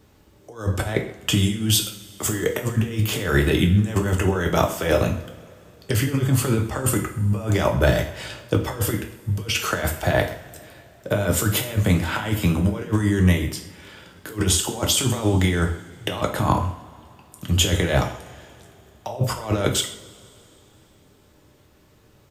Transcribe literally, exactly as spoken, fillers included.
or a bag to use for your everyday carry that you never have to worry about failing. If you're looking for the perfect bug out bag, the perfect bushcraft pack, uh, for camping, hiking, whatever your needs, go to squatch survival gear dot com and check it out. All products